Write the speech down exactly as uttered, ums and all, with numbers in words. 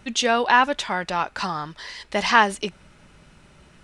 joe avatar dot com that has